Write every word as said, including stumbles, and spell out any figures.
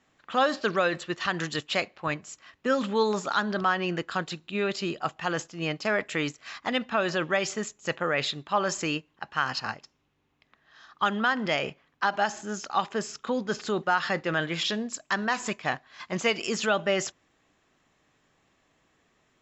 close the roads with hundreds of checkpoints, build walls undermining the contiguity of Palestinian territories, and impose a racist separation policy, apartheid. On Monday, Abbas's office called the Surbaha demolitions a massacre and said Israel bears